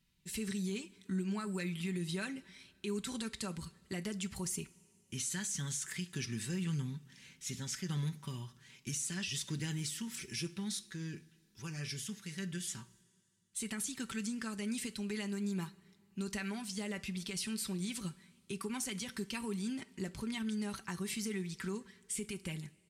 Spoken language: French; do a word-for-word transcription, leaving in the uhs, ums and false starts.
Février, le mois où a eu lieu le viol, et autour d'octobre, la date du procès. Et ça, c'est inscrit que je le veuille ou non. C'est inscrit dans mon corps. Et ça, jusqu'au dernier souffle, je pense que, voilà, je souffrirai de ça. C'est ainsi que Claudine Cordani fait tomber l'anonymat, notamment via la publication de son livre, et commence à dire que Caroline, la première mineure à refuser le huis clos, c'était elle.